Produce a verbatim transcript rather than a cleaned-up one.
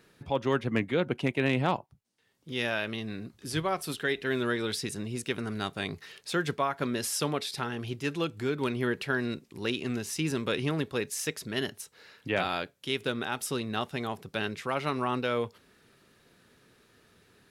Paul George have been good, but can't get any help. Yeah, I mean, Zubats was great during the regular season. He's given them nothing. Serge Ibaka missed so much time. He did look good when he returned late in the season, but he only played six minutes. Yeah. Uh, gave them absolutely nothing off the bench. Rajon Rondo,